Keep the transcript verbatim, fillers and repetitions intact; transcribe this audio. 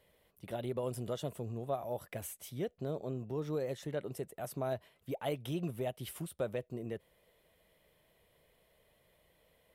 die gerade hier bei uns im Deutschlandfunk Nova auch gastiert, ne? Und Burcu, er schildert uns jetzt erstmal, wie allgegenwärtig Fußballwetten in der